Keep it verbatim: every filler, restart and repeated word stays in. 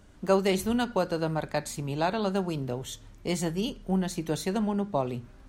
Gaudeix d'una quota de mercat similar a la de Windows, és a dir, una situació de monopoli.